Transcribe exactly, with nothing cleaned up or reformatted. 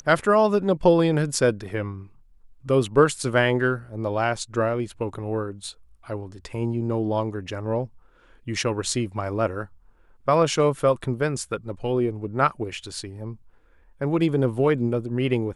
After all that Napoleon had said to him, those bursts of anger and the last dryly spoken words, "I will detain you no longer, General. You shall receive my letter," Balashëv felt convinced that Napoleon would not wish to see him, and would even avoid another meeting with